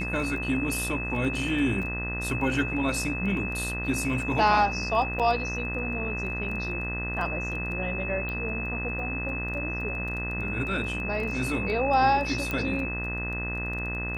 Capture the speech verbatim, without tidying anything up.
Nesse caso aqui, você só pode... Só pode acumular cinco minutos, porque senão fica roubado. Tá, só pode cinco minutos, entendi. Tá, mas cinco já é melhor que um pra roubar um pouco por dia. É verdade. Mas, mas ó, eu acho que... que